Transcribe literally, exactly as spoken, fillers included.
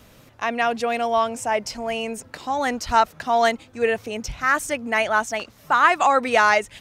I'm now joined alongside Tulane's Colin Tuff. Colin, you had a fantastic night last night, five R B Is.